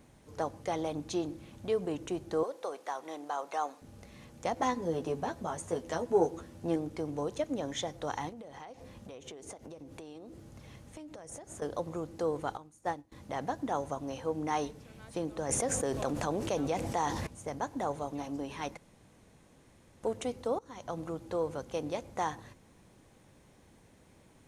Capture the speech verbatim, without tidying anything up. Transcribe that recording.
tộc Kalenjin đều bị truy tố tội tạo nên bạo động. Cả ba người đều bác bỏ sự cáo buộc nhưng tuyên bố chấp nhận ra tòa án The Hague để rửa sạch danh tiếng. Phiên tòa xét xử ông Ruto và ông San đã bắt đầu vào ngày hôm nay. Phiên tòa xét xử Tổng thống Kenyatta sẽ bắt đầu vào ngày mười hai tháng. Vụ truy tố hai ông Ruto và Kenyatta